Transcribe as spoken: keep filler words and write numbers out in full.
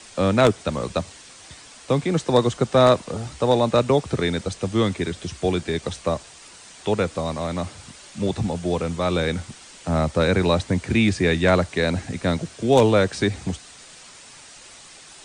ö, näyttämöltä. Tämä on kiinnostavaa, koska tämä, tavallaan tämä doktriini tästä vyönkiristyspolitiikasta todetaan aina muutaman vuoden välein ää, tai erilaisten kriisien jälkeen ikään kuin kuolleeksi. Musta